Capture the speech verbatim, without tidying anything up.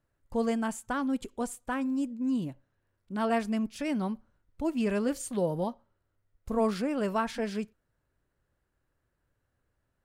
коли настануть останні дні, належним чином повірили в Слово, прожили ваше життя.